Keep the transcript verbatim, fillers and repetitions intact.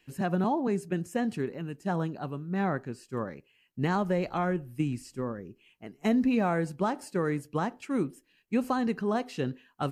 haven't always been centered in the telling of America's story. Now they are the story. And N P R's Black Stories, Black Truths, you'll find a collection of